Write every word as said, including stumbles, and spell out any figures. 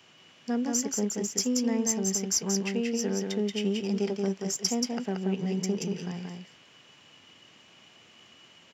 Number sequence is T nine seven six one three zero two G and date of birth is tenth of February nineteen eighty-five.